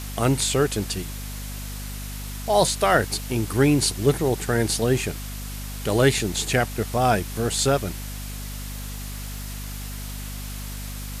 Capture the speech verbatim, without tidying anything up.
uncertainty. All starts in Green's literal translation, Galatians chapter five, verse seven.